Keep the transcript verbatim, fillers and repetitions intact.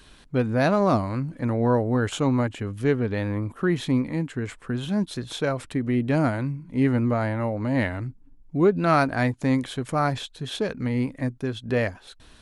But that alone, in a world where so much of vivid and increasing interest presents itself to be done, even by an old man, would not, I think, suffice to set me at this desk.